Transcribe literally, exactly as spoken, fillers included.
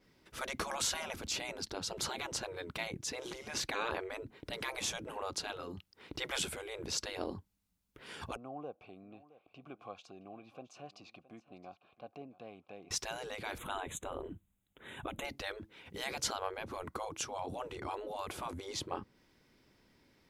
For de kolossale fortjenester, som trekantshandlen gav til en lille skare af mænd dengang i syttenhundredetallet, de blev selvfølgelig investeret. Og nogle af pengene, de blev postet i nogle af de fantastiske bygninger, der den dag i dag stadig ligger i Frederiksstaden. Og det er dem, jeg kan tage mig med på en gåtur rundt i området for at vise mig.